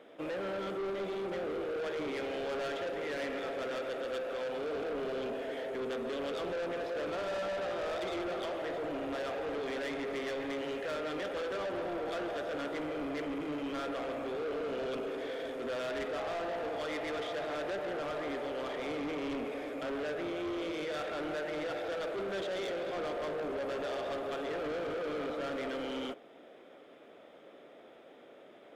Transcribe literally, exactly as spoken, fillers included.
من دونه من ولي ولا شفيع أفلا تتذكرون يدبر الأمر من السماء إلى الأرض ثم يعود إليه في يوم كان مقداره ألف سنة مما تعدون ذلك عالم الغيب والشهادة العزيز الرحيم الذي الذي أحسن كل شيء خلقه وبدأ خلق الإنسان من